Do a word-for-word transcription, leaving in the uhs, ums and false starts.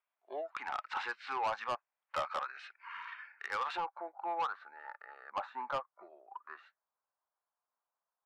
大きな挫折を味わったからです。えー、私の高校はですね、えーまあ、進学校でし